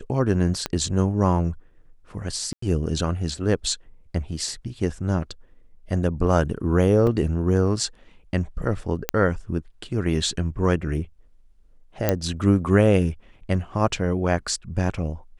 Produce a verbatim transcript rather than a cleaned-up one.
ordinance is no wrong, for a seal is on his lips, and he speaketh not. And the blood railed in rills, and purfled earth with curious embroidery. Heads grew grey, and hotter waxed battle,